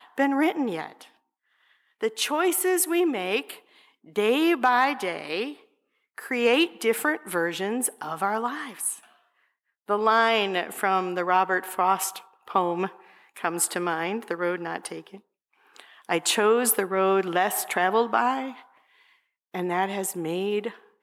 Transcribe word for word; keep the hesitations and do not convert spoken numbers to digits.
been written yet. The choices we make day by day create different versions of our lives. The line from the Robert Frost poem comes to mind, The Road Not Taken. I chose the road less traveled by, and that has made